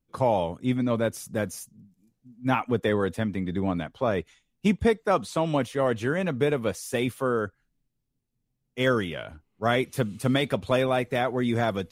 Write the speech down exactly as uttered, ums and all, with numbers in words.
call, even though that's that's not what they were attempting to do on that play. He picked up so much yards. You're in a bit of a safer area, right, to to make a play like that where you have a,